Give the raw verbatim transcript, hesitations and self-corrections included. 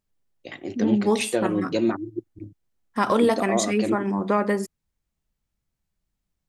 يعني انت ممكن بص، تشتغل انا وتجمع. هقول انت لك انا اه شايفه كم. الموضوع ده